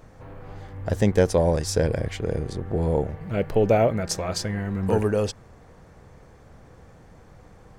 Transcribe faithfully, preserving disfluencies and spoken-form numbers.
I think that's all I said, actually. I was like, whoa. I pulled out, and that's the last thing I remember. Overdose.